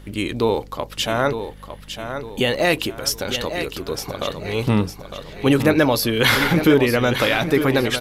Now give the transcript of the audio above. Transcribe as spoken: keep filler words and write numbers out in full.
dolgok kapcsán, dolgok kapcsán ilyen elképesztően stabil tudott maradni. Hmm. Mondjuk nem, nem az ő bőrére ment a játék, vagy nem is